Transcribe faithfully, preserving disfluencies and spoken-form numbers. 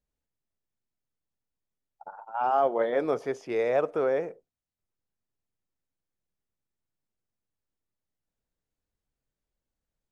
Ah, bueno, sí es cierto, ¿eh?